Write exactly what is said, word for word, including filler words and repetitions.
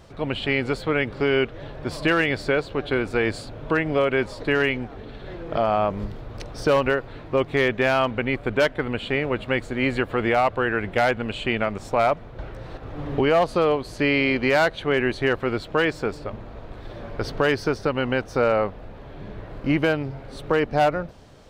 Machines. This would include the steering assist, which is a spring-loaded steering um, cylinder located down beneath the deck of the machine, which makes it easier for the operator to guide the machine on the slab. We also see the actuators here for the spray system. The spray system emits a even spray pattern